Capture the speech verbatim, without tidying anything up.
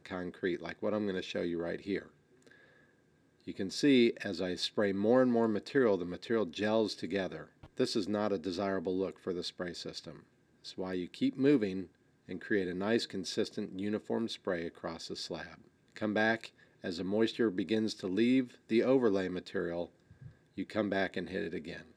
concrete, like what I'm going to show you right here. You can see as I spray more and more material, the material gels together. This is not a desirable look for the spray system. That's why you keep moving and create a nice, consistent, uniform spray across the slab. Come back as the moisture begins to leave the overlay material. You come back and hit it again.